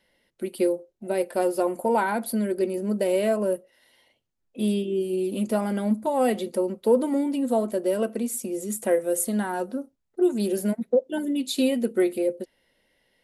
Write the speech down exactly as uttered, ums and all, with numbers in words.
porque o- vai causar um colapso no organismo dela. E então ela não pode. Então todo mundo em volta dela precisa estar vacinado para o vírus não ser transmitido, porque